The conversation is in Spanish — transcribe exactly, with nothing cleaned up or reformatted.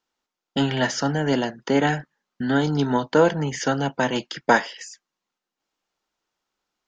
En la zona delantera no hay ni motor ni zona para equipajes.